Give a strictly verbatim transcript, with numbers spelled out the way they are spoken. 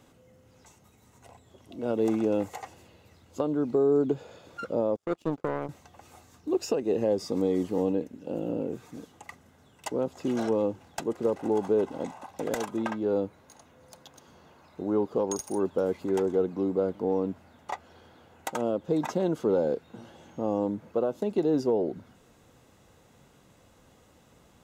Got a uh, Thunderbird uh, friction car. Looks like it has some age on it. Uh, we'll have to uh, look it up a little bit. I, I got the, uh, the wheel cover for it back here. I got to glue back on. Uh, paid ten for that, um, but I think it is old.